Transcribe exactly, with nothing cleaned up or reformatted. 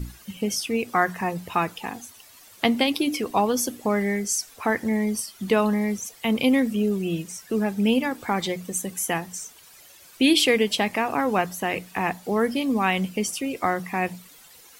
the History Archive podcast. And thank you to all the supporters, partners, donors, and interviewees who have made our project a success. Be sure to check out our website at oregon wine history archive